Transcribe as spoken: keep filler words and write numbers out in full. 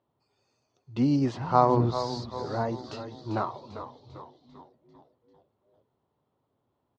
This house right now.